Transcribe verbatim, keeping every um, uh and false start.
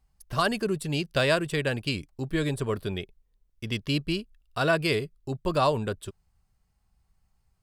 స్థానిక రుచిని తయారు చేయడానికి ఉపయోగించబడుతుంది, ఇది తీపి అలాగే ఉప్పగా ఉండచ్చు.